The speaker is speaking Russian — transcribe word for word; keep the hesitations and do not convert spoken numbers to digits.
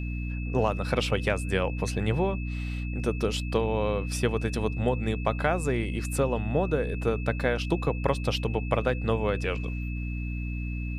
Ну ладно, хорошо, я сделал после него. Это то, что все вот эти вот модные показы и в целом мода — это такая штука просто, чтобы продать новую одежду.